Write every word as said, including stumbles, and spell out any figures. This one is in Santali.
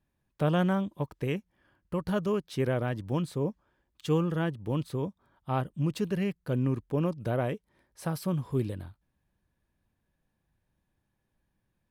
ᱛᱟᱞᱟᱱᱟᱝ ᱚᱠᱛᱮ, ᱴᱚᱴᱷᱟ ᱫᱚ ᱪᱮᱨᱟ ᱨᱟᱡᱽᱵᱚᱝᱥᱚ, ᱪᱳᱞ ᱨᱟᱡᱽᱵᱚᱝᱥᱚ ᱟᱨ ᱢᱩᱪᱟᱹᱫ ᱨᱮ ᱠᱟᱱᱱᱩᱨ ᱯᱚᱱᱚᱛ ᱫᱟᱨᱟᱭ ᱥᱟᱥᱚᱱ ᱦᱩᱭ ᱞᱮᱱᱟ ᱾